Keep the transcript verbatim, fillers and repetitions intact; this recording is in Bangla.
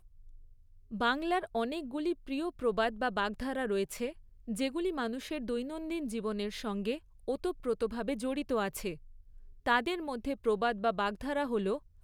বাংলার অনেকগুলি প্রিয় প্রবাদ বা বাগধারা রয়েছে, যেগুলি মানুষের দৈনন্দিন জীবনের সঙ্গে ওতপ্রোতভাবে জড়িত আছে। তাদের মধ্যে প্রবাদ বা বাগধারা হল